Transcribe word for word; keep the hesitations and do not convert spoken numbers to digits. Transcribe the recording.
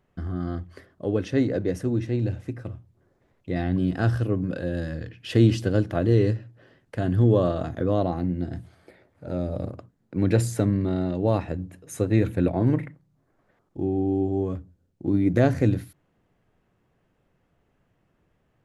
أها. أول شيء أبي أسوي شيء له فكرة. يعني آخر آه، شيء اشتغلت عليه كان هو عبارة عن آه، مجسم آه، واحد صغير في العمر، و... ويداخل